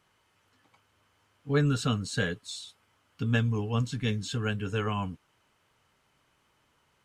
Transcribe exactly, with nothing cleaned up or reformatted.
When the sun sets, the men will once again surrender their arms.